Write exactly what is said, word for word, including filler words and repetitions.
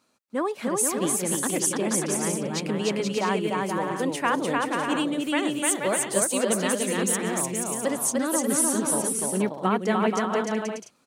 Knowing how to speak and understand a new language can be an invaluable tool when traveling, meeting new friends, or just even a master new skill. But it's not always simple when you're bogged down by